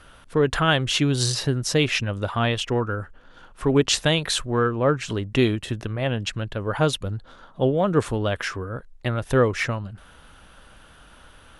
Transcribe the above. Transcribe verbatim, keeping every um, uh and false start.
For a time she was a sensation of the highest order, for which thanks were largely due to the management of her husband, a wonderful lecturer and a thorough showman.